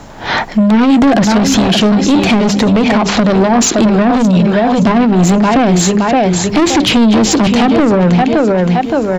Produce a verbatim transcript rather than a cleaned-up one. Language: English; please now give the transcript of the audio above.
Neither association intends to make up for the loss in revenue by raising fares, as the changes are temporary.